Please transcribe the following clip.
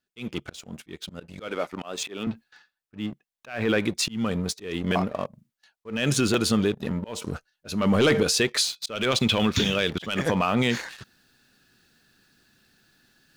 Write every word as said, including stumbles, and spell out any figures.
enkeltpersonsvirksomheder. De gør det i hvert fald meget sjældent, fordi der er heller ikke et team at investere i, men og, på den anden side, så er det sådan lidt, jamen, også, altså man må heller ikke være seks, så er det også en tommelfingerregel, hvis man er for mange, ikke?